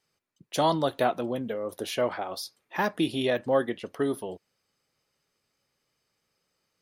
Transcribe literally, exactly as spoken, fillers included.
John looked out the window of the show house, happy he had mortgage approval.